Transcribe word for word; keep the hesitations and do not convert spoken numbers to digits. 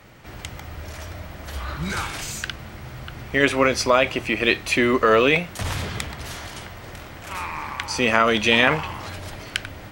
Nice. Here's what it's like if you hit it too early. See how he jammed?